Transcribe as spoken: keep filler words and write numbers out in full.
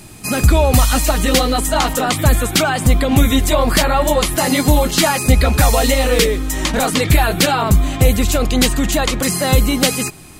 Знакомо, оставь дела на завтра. Останься с праздником, мы ведем хоровод. Стань его участником, кавалеры развлекают дам. Эй, девчонки, не скучайте, присоединяйтесь.